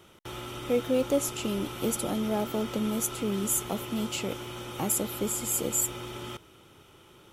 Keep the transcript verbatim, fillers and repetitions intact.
Her greatest dream is to unravel the mysteries of nature as a physicist.